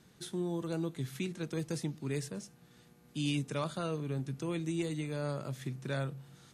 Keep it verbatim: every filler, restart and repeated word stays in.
Es un órgano que filtra todas estas impurezas y trabaja durante todo el día, llega a filtrar